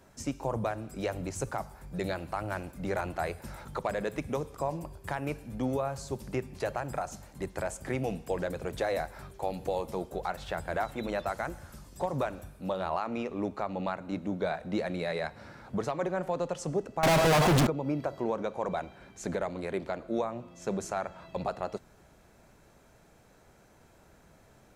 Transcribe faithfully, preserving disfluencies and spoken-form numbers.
si korban yang disekap dengan tangan dirantai. Kepada detik titik com, Kanit dua Subdit Jatandras di Treskrimum Polda Metro Jaya, Kompol Teuku Arsya Kadafi menyatakan korban mengalami luka memar diduga dianiaya. Bersama dengan foto tersebut, para pelaku juga meminta keluarga korban segera mengirimkan uang sebesar empat ratus